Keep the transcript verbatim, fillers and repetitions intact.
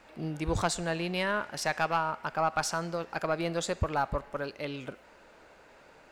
dibujas una línea, se acaba, acaba pasando, acaba viéndose por, la, por, por el, el,